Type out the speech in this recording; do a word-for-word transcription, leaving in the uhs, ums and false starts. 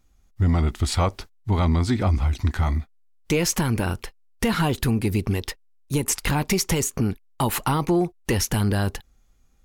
wenn man etwas hat, woran man sich anhalten kann. Der Standard, der Haltung gewidmet. Jetzt gratis testen auf Abo der Standard.